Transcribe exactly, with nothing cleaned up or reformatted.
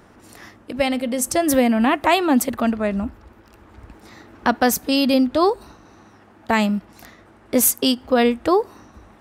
இப்போ எனக்கு டிஸ்டன்ஸ் வேணும்னா டைம் அந்த சைடு கொண்டு போயிடணும். அப்போ speed into time is equal to